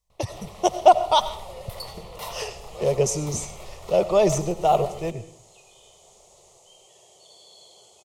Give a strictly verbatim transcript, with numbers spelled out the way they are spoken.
يا جاسوس، لا كويس ان انت عرفتني.